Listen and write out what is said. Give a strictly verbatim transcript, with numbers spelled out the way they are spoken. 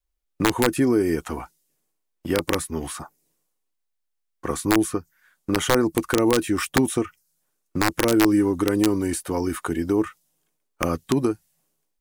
Но хватило и этого. Я проснулся. Проснулся, нашарил под кроватью штуцер, направил его граненые стволы в коридор, а оттуда